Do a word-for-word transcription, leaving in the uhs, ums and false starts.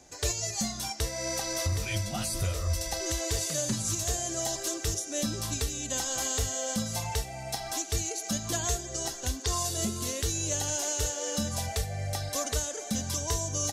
Remaster. Desde el cielo con tus mentiras, dijiste tanto, tanto me querías, por darte todo.